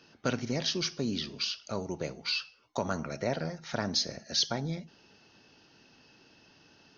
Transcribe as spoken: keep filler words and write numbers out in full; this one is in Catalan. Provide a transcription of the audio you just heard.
per diversos països europeus com Anglaterra, França, Espanya.